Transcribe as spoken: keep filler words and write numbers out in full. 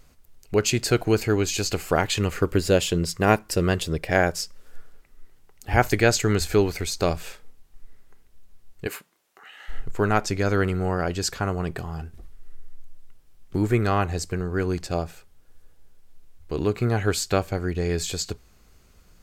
What she took with her was just a fraction of her possessions, not to mention the cats. Half the guest room is filled with her stuff. If if we're not together anymore, I just kind of want it gone. Moving on has been really tough. But looking at her stuff every day is just a